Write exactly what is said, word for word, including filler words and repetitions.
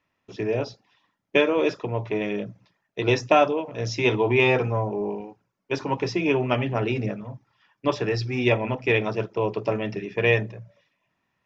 sus ideas, pero es como que el Estado en sí, el gobierno, es como que sigue una misma línea, ¿no? No se desvían o no quieren hacer todo totalmente diferente.